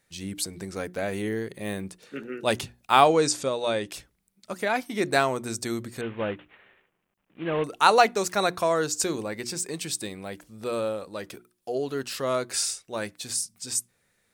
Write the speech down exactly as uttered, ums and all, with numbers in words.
Jeeps and things like that here. And, mm-hmm. like, I always felt like, okay, I can get down with this dude because, like, you know, I like those kind of cars too. Like, it's just interesting. Like, the, like, older trucks, like, just, just